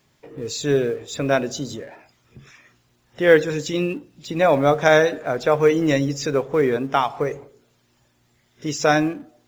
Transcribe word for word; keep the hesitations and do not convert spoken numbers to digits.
也是圣诞的季节。第二就是今今天我们要开呃教会一年一次的会员大会。第三